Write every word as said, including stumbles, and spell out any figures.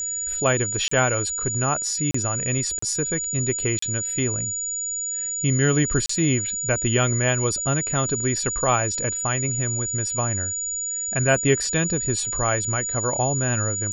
Flight of the Shadows could not seize on any specific indication of feeling. He merely perceived that the young man was unaccountably surprised at finding him with Miss Viner, and that the extent of his surprise might cover all manner of